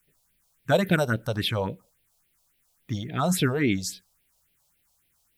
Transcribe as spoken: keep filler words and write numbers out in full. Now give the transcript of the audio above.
誰からだったでしょう？ The answer is